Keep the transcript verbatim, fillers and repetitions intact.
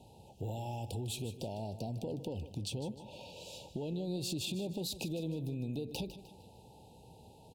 와, 더우시겠다. 땀 뻘뻘. 그쵸? 원영애 씨, 시내버스 기다리며 듣는데 택